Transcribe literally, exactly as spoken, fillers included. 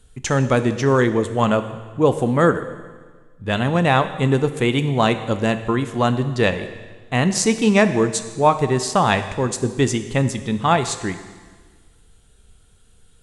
returned by the jury was one of willful murder. Then I went out into the fading light of that brief London day, and, seeking Edwards, walked at his side towards the busy Kensington High Street.